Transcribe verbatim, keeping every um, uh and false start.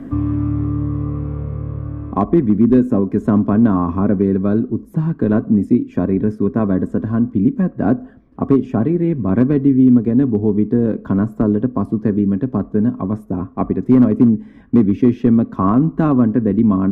අපි විවිධ සෞඛ්‍ය සම්පන්න ආහාර වේලවල් උත්සාහ කළත් නිසි ශරීර සුවතා වැඩසටහන් පිළිපැද්දත් අපේ ශරීරයේ බර වැඩිවීම ගැන බොහෝ විට කනස්සල්ලට පසුතැවීමට පත්වන අවස්ථා අපිට තියෙනවා. ඉතින් මේ විශේෂයෙන්ම කාන්තාවන්ට දැඩි